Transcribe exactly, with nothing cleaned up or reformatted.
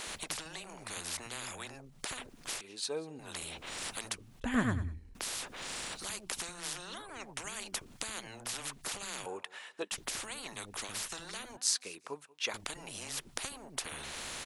it lingers now in patches only, and bands, like those long bright bands of cloud that train across the landscape of Japanese painters.